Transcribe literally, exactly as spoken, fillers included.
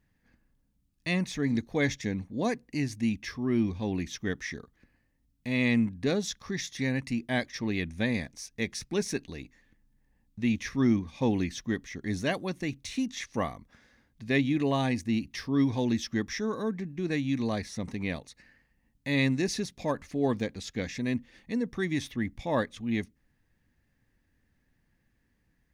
answering the question, what is the true Holy Scripture? And does Christianity actually advance explicitly the true Holy Scripture? Is that what they teach from? Do they utilize the true Holy Scripture, or do they utilize something else? And this is part four of that discussion. And in the previous three parts, we have